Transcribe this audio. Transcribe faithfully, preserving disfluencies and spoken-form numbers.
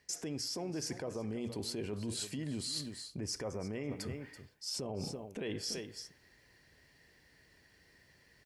extensão desse casamento, ou seja, dos filhos desse casamento, são três.